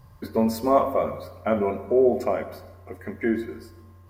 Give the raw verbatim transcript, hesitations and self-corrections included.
Used on smartphones and on all types of computers.